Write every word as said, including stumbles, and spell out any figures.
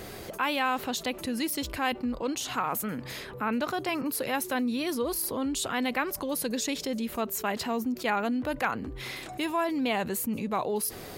Eier, versteckte Süßigkeiten und Hasen. Andere denken zuerst an Jesus und eine ganz große Geschichte, die vor zweitausend Jahren begann. Wir wollen mehr wissen über Ostern.